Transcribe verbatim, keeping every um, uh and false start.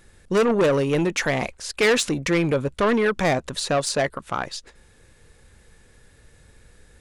Little Willie, in the track, scarcely dreamed of a thornier path of self-sacrifice.